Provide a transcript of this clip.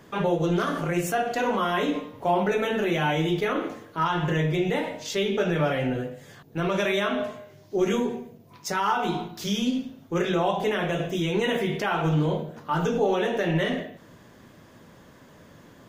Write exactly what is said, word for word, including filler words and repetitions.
പോകുന്ന റിസപ്റ്ററുമായി കോംപ്ലിമെന്ററി ആയിരിക്കണം ആ ഡ്രഗിന്റെ ഷേപ്പ് എന്ന് പറയുന്നത്. നമുക്കറിയാം ഒരു ചാവി കീ ഒരു ലോക്കിനകത്ത് എങ്ങനെ ഫിറ്റ് ആകുന്നു അതുപോലെ തന്നെ